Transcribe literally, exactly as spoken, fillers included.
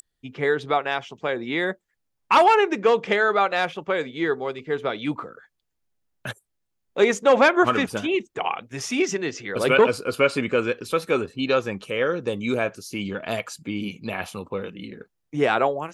he cares about National Player of the Year. I want him to go care about National Player of the Year more than he cares about euchre. Like, it's November fifteenth, dog. The season is here. Like, especially, go- especially because especially because if he doesn't care, then you have to see your ex be National Player of the Year. Yeah, I don't want to